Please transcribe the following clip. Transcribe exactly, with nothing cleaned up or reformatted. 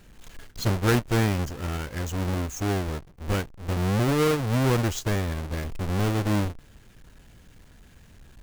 some great things uh, as we move forward. But the more you understand that humility